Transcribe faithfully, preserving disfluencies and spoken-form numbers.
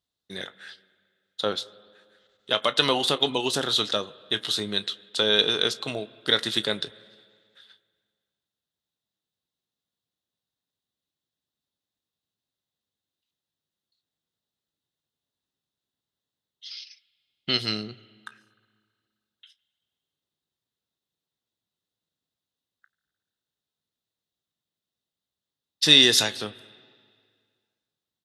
dinero, ¿sabes? Y aparte me gusta cómo me gusta el resultado y el procedimiento. O sea, e- es como gratificante. Ujú. Sí, exacto.